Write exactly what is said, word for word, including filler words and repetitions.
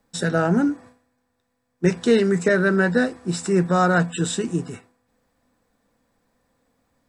Aleyhisselam'ın Mekke-i Mükerreme'de istihbaratçısı idi.